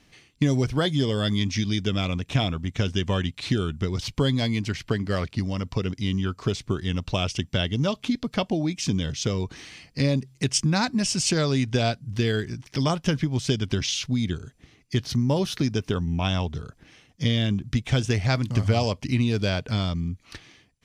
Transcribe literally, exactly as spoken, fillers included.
You know, with regular onions, you leave them out on the counter because they've already cured. But with spring onions or spring garlic, you want to put them in your crisper in a plastic bag, and they'll keep a couple weeks in there. So, and it's not necessarily that they're, a lot of times people say that they're sweeter. It's mostly that they're milder. And because they haven't uh-huh. developed any of that, um,